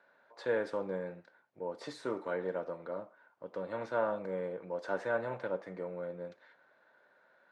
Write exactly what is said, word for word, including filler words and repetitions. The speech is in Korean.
업체에서는 뭐 치수 관리라던가 어떤 형상의 뭐 자세한 형태 같은 경우에는